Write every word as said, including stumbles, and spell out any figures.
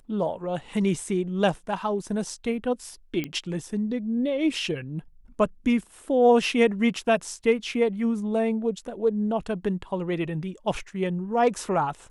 Laura Hennessy left the house in a state of speechless indignation. But before she had reached that state, she had used language that would not have been tolerated in the Austrian Reichsrath.